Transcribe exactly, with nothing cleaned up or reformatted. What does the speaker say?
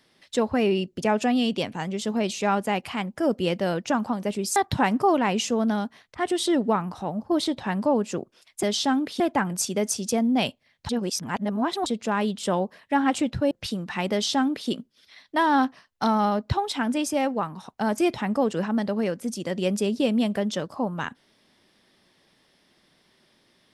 就会比较专业一点，反正就是会需要再看个别的状况再去。那团购来说呢，它就是网红或是团购主的商品在档期的期间内，它就会想那么是抓一周，让他去推品牌的商品。那呃，通常这些网红呃这些团购主他们都会有自己的连结页面跟折扣码。